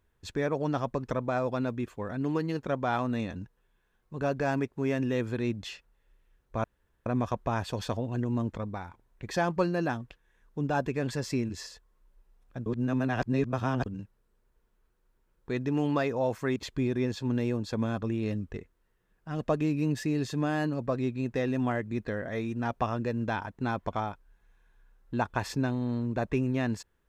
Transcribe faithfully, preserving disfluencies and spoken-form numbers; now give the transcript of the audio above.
Pero kung nakapagtrabaho ka na before, ano man yung trabaho na yan, magagamit mo yan leverage para, para makapasok sa kung anumang trabaho. Example na lang, kung dati kang sa sales, ano naman na baka pwede mong may offer experience mo na yun sa mga kliyente. Ang pagiging salesman o pagiging telemarketer ay napakaganda at napakalakas ng dating niyan